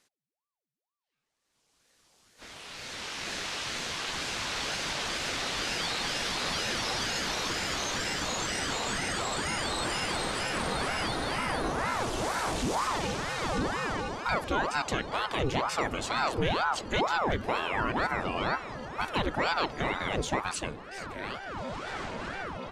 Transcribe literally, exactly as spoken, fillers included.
After exiting back engine services means engine repair and overhaul, we've got a great guide services, okay?